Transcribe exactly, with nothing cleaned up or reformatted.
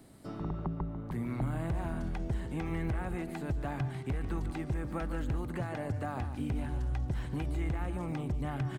Ты моя, и мне нравится так. Еду к тебе, подождут города, и я не теряю ни дня.